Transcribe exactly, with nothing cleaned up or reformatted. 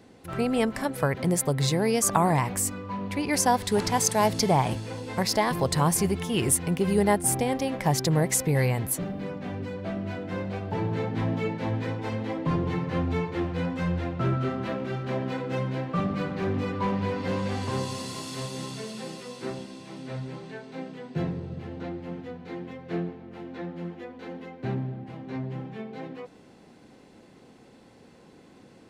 premium comfort in this luxurious R X. Treat yourself to a test drive today. Our staff will toss you the keys and give you an outstanding customer experience.